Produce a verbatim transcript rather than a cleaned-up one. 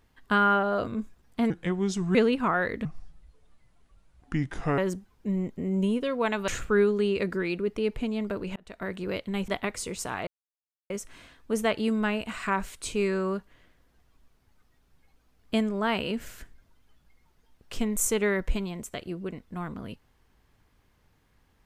Um, and it was re- really hard because n- neither one of us truly agreed with the opinion, but we had to argue it. And I the exercise was that you might have to, in life, consider opinions that you wouldn't normally.